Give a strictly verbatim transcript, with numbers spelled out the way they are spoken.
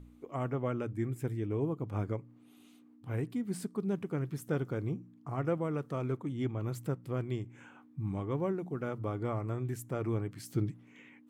ఆడవాళ్ల దినచర్యలో ఒక భాగం. పైకి విసుక్కున్నట్టు కనిపిస్తారు, కానీ ఆడవాళ్ల తాలూకు ఈ మనస్తత్వాన్ని మగవాళ్ళు కూడా బాగా ఆనందిస్తారు అనిపిస్తుంది.